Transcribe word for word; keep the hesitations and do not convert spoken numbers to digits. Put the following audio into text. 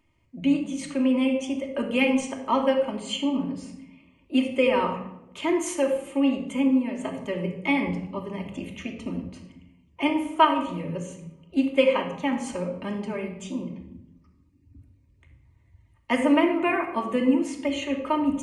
be discriminated against other consumers if they are cancer-free ten years after the end of an active treatment, and five years if they had cancer under eighteen. As a member of the new special committee